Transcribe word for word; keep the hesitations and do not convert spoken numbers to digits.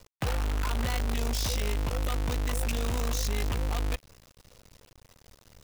I'm that new shit. Fuck with this new shit. Up